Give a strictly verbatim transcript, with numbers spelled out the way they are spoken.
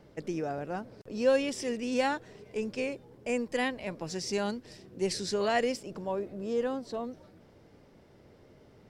¿Verdad? Y hoy es el día en que entran en posesión de sus hogares y como vieron son